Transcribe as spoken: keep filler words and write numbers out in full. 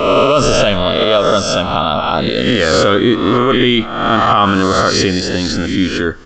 runs the same line. Yeah, runs the same kind of idea. Yeah, so it, it would be uncommon to start seeing these things in the future.